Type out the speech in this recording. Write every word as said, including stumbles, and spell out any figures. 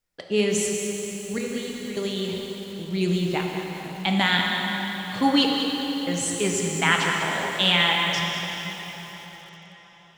is really, really, really valuable, and that who we is is magical and